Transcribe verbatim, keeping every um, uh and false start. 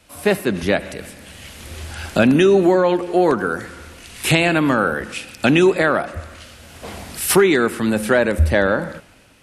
Fifth objective, a new world order can emerge, a new era, freer from the threat of terror,